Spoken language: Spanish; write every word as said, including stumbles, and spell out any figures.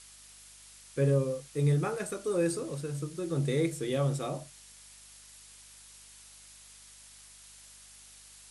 Pero en el manga está todo eso, o sea, está todo el contexto ya avanzado.